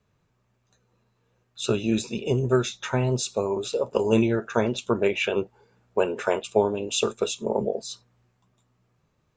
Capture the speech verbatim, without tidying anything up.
So use the inverse transpose of the linear transformation when transforming surface normals.